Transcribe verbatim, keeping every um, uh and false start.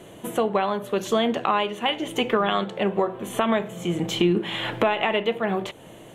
so well in Switzerland, I decided to stick around and work the summer of season two, but at a different hotel.